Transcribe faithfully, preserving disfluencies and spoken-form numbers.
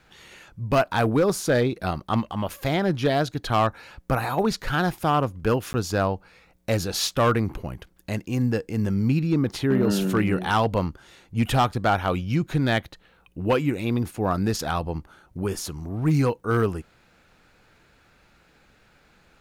But I will say um, I'm, I'm a fan of jazz guitar, but I always kind of thought of Bill Frisell as a starting point. And in the in the media materials mm. for your album, you talked about how you connect what you're aiming for on this album with some real early